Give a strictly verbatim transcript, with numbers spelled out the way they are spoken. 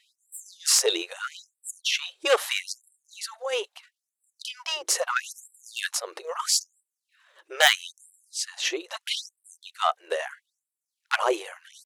You silly girl. She, your fears. He's awake. Indeed, said I. You had something rusty. Nay, says she, the key you got in there. But I hear me.